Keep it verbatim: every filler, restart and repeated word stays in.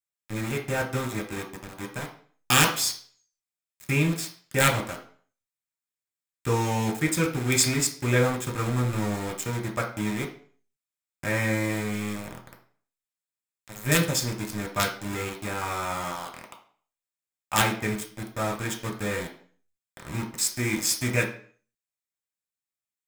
ενεργεία και add-ons για την ταχύτητα, apps, themes και avatar. Το feature του wishlist που λέγαμε στο προηγούμενο επεισόδιο και υπάρχει ήδη, ε, δεν θα συνεχίσει να υπάρχει, λέει, για items που θα βρίσκονται στη, στη,